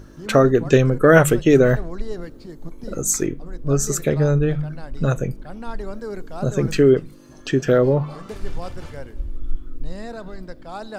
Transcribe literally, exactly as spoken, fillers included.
target demographic either. Let's see. What's this guy gonna do? Nothing. Nothing too too terrible.